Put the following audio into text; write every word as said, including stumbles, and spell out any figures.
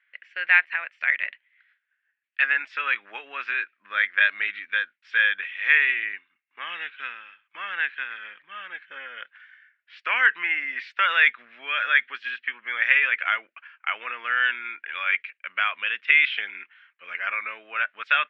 So that's how it started. And then, so, like, what was it, like, that made you, that said, hey, Monica, Monica, Monica, start me, start, like, what, like, was it just people being like, hey, like, I, I want to learn, like, about meditation, but, like, I don't know what what's out